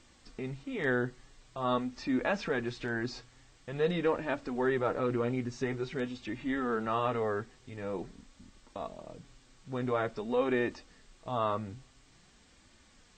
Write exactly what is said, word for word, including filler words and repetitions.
in here um, to S registers, and then you don't have to worry about, oh, do I need to save this register here or not, or, you know, uh, when do I have to load it? Um,